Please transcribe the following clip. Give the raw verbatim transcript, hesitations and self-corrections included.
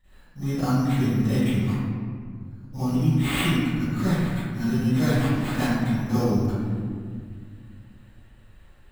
with unshaped on each sheet a crest and an address stamped in gold.